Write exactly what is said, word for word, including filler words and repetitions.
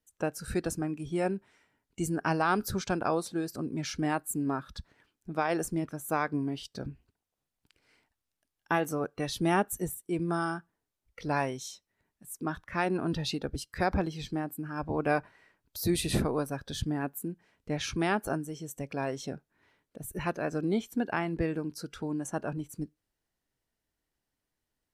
dazu führt, dass mein Gehirn diesen Alarmzustand auslöst und mir Schmerzen macht, weil es mir etwas sagen möchte. Also der Schmerz ist immer gleich. Es macht keinen Unterschied, ob ich körperliche Schmerzen habe oder psychisch verursachte Schmerzen. Der Schmerz an sich ist der gleiche. Das hat also nichts mit Einbildung zu tun. Das hat auch nichts mit